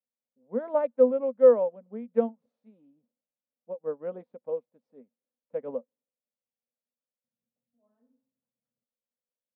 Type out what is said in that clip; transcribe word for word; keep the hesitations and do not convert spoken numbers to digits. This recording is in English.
we're like the little girl when we don't see what we're really supposed to see. Take a look.